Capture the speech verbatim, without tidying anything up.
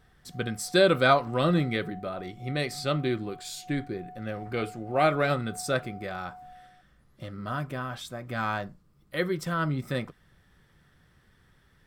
But instead of outrunning everybody, he makes some dude look stupid and then goes right around into the second guy. And my gosh, that guy, every time you think,